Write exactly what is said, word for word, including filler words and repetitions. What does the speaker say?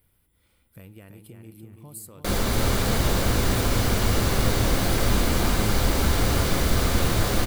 و این یعنی که میلیون ها سال